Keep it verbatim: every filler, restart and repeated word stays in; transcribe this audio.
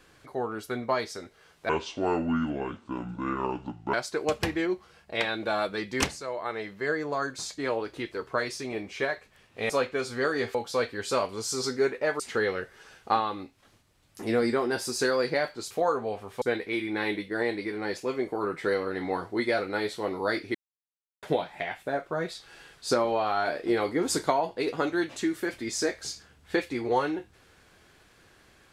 quarters than bison. That's why we like them. They are the best at what they do, and uh, they do so on a very large scale to keep their pricing in check. And it's like this very folks like yourselves. This is a good ever trailer. Um, you know, you don't necessarily have to affordable for spend eighty, ninety grand to get a nice living quarter trailer anymore. We got a nice one right here. What, half that price? So, uh, you know, give us a call, eight hundred, two five six, five one